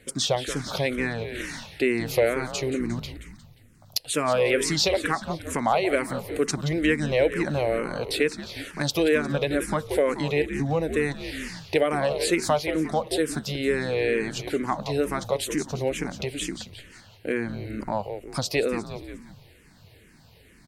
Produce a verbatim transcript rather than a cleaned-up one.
en chance omkring øh, det fyrre til tyve minut. Så øh, jeg vil sige, selvom kampen for mig i hvert fald på tribunen virkede nervepirrende og tæt, og jeg stod her med den her frygt for et et lurerne, det, det var der set faktisk ikke nogen grund til, fordi øh, København de havde faktisk godt styr på Nordsjælland defensivt, øh, og præsterede